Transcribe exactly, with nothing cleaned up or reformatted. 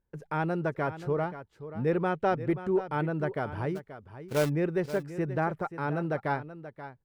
आनन्दका छोरा, निर्माता बिट्टू आनन्दका भाइ र निर्देशक सिद्धार्थ आनन्दका